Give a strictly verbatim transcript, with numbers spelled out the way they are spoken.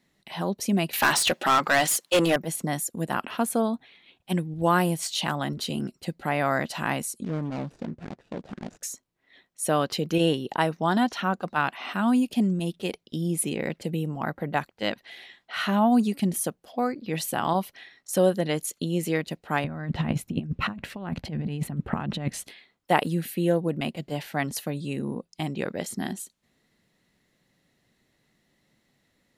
helps you make faster progress in your business without hustle, and why it's challenging to prioritize your most impactful tasks. So today, I want to talk about how you can make it easier to be more productive, how you can support yourself so that it's easier to prioritize the impactful activities and projects that you feel would make a difference for you and your business.